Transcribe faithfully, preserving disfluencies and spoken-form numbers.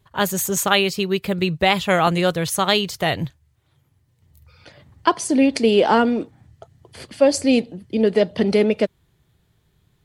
as a society we can be better on the other side then? Absolutely. Um, firstly, you know, the pandemic